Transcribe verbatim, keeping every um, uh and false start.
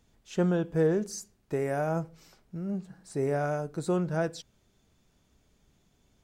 Schimmelpilz, der sehr gesundheitsschädlich